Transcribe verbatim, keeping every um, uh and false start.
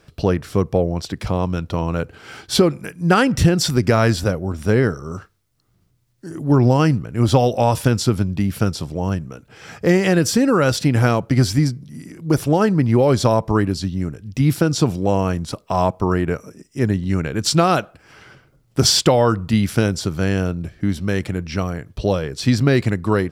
played football wants to comment on it. So nine tenths of the guys that were there were linemen. It was all offensive and defensive linemen. And it's interesting how, because these, with linemen, you always operate as a unit. Defensive lines operate in a unit. It's not the star defensive end who's making a giant play. It's he's making a great